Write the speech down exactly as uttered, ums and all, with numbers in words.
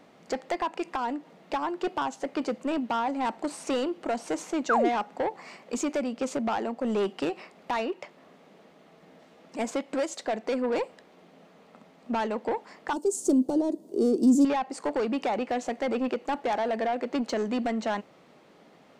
जब तक आपके कान कान के पास तक के जितने बाल हैं आपको सेम प्रोसेस से जो है आपको इसी तरीके से बालों को लेके टाइट ऐसे ट्विस्ट करते हुए बालों को, काफ़ी सिंपल और इजीली आप इसको कोई भी कैरी कर सकते हैं। देखिए कितना प्यारा लग रहा है और कितनी जल्दी बन जाने